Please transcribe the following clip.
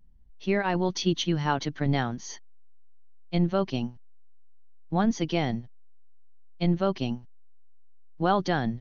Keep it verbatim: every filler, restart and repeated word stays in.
Here I will teach you how to pronounce. Invoking. Once again. Invoking. Well done.